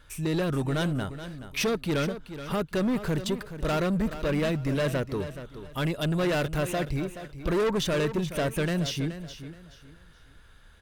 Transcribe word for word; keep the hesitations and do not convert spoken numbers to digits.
असलेल्या रुग्णांना क्ष किरण हा कमी खर्चिक प्रारंभिक पर्याय दिला जातो आणि अन्वयार्थासाठी प्रयोगशाळेतील चाचण्यांशी